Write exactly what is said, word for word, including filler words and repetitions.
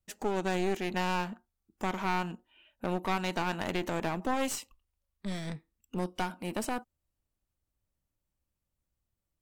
kuuta jyrinää. Parhaan mukaan niitä aina editoidaan pois, mm. mutta niitä saat